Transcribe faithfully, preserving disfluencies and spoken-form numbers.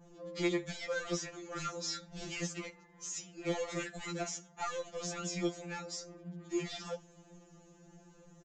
Que vivamos enamorados, y es que, si no lo recuerdas, aún nos han sido funados, debido